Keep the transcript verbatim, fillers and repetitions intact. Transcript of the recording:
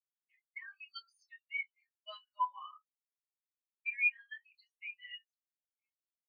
Now you look stupid, but go off. Ariana, let me just say this.